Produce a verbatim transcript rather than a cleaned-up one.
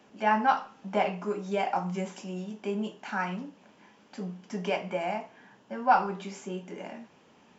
they are not that good yet obviously they need time to to get there then what would you say to them